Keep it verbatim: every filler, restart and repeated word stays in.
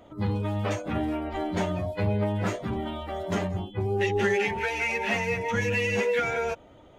Hey pretty babe, hey pretty girl.